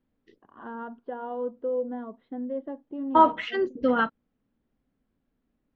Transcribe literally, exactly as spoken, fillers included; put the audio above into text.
आप चाहो तो मैं ऑप्शन दे सकती हूँ, नहीं तो ऑप्शंस फिर। दो आप।